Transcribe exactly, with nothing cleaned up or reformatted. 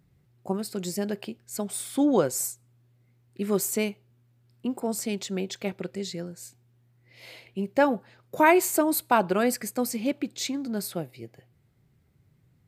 Como eu estou dizendo aqui, são suas. E você, inconscientemente, quer protegê-las. Então, quais são os padrões que estão se repetindo na sua vida?